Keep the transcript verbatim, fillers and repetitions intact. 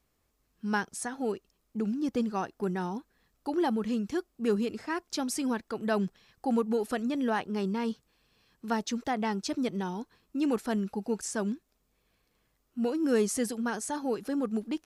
Mạng xã hội, đúng như tên gọi của nó, cũng là một hình thức biểu hiện khác trong sinh hoạt cộng đồng của một bộ phận nhân loại ngày nay, và chúng ta đang chấp nhận nó như một phần của cuộc sống. Mỗi người sử dụng mạng xã hội với một mục đích